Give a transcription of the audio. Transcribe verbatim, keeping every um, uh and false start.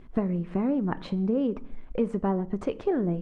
Very, very much indeed. Isabella particularly.